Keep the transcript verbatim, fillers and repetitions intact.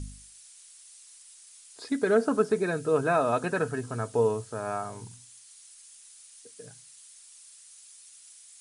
Sí, pero eso pensé que era en todos lados. ¿A qué te referís con apodos? A...